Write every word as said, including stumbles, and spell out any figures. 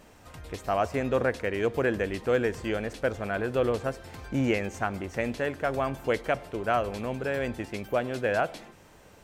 que estaba siendo requerido por el delito de lesiones personales dolosas, y en San Vicente del Caguán fue capturado un hombre de veinticinco años de edad